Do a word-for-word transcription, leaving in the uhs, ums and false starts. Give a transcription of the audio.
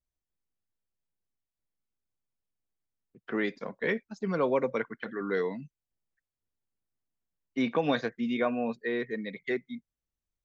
Creed, ok. Así me lo guardo para escucharlo luego. ¿Y cómo es así, digamos, es energético?